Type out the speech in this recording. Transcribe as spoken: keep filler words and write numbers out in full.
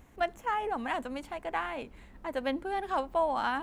มันใช่หรอมันอาจจะไม่ใช่ก็ได้อาจจะเป็นเพื่อนเขาเปล่าวะ